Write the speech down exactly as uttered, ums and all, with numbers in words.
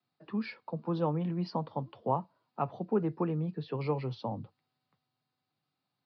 Latouche, composé en mille huit cent trente-trois à propos des polémiques sur George Sand.